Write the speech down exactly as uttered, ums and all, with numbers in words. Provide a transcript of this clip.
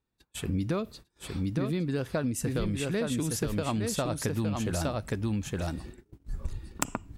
של מידות, של מידות, מביאים בדרך כלל מספר משלי, שהוא ספר המוסר הקדום שלנו.